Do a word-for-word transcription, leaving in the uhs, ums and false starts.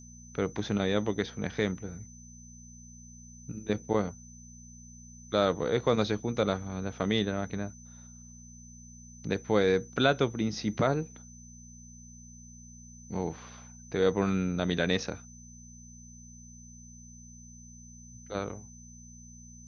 pero puse Navidad porque es un ejemplo. Después, claro, pues, es cuando se junta la, la familia, más que nada. Después, de plato principal, uff, te voy a poner una milanesa. Claro.